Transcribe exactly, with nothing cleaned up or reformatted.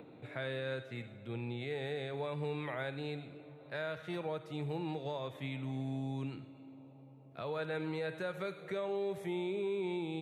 الحياة الدنيا وهم عن الآخرة هم غافلون. أولم يتفكروا في